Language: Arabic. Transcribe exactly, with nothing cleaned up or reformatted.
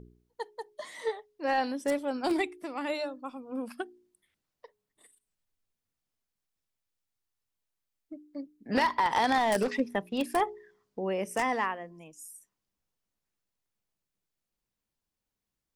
لا، انا شايفه ان انا اجتماعيه ومحبوبه. لا، انا روحي خفيفه وسهله على الناس.